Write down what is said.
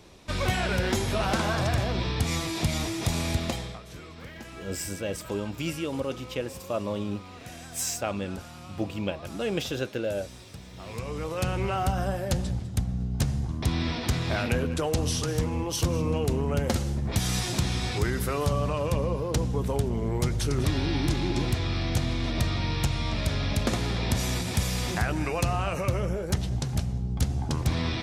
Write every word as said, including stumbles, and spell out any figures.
Ze swoją wizją rodzicielstwa, no i z samym Boogiemanem. No i myślę, że tyle. And it don't seem so lonely. We fill it up with only two. And when I heard